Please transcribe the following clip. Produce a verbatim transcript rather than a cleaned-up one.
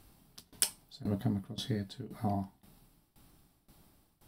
So we come across here to our